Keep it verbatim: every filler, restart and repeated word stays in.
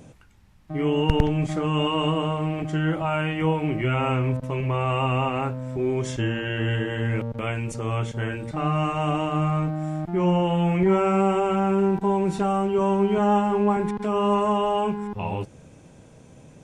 永生之爱永远丰满，不是恩泽深长，永远共享，永远完成。好。